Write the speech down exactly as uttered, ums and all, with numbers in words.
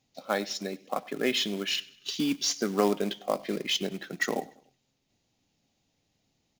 high snake population, which keeps the rodent population in control.